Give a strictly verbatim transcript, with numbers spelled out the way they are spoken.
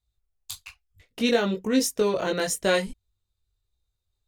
Kila Mkristo anastahili